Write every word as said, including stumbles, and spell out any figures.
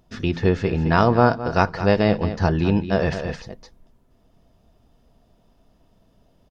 Friedhöfe in Narva, Rakvere und Tallinn eröffnet.